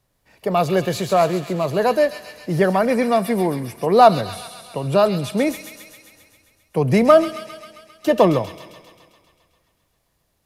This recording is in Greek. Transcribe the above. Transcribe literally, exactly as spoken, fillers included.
Και μας λέτε εσείς τώρα τι μας λέγατε. Οι Γερμανοί δίνουν αμφίβολους. Το Λάμερς, τον Τζάλιν Σμιθ, τον Ντίμαν και τον Λο.